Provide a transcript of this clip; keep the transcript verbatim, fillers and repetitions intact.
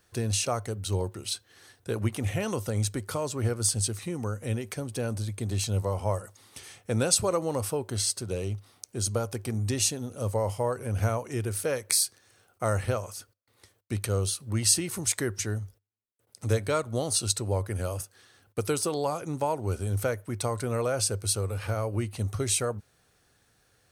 and shock absorbers, that we can handle things because we have a sense of humor, and it comes down to the condition of our heart. And that's what I want to focus today, is about the condition of our heart and how it affects our health. Because we see from Scripture that God wants us to walk in health, but there's a lot involved with it. In fact, we talked in our last episode of how we can push our